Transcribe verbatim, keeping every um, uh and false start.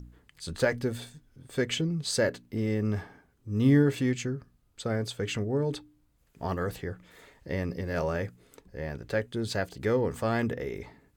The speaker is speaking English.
It's detective fiction set in near future science fiction world on Earth here and in L A. And detectives have to go and find a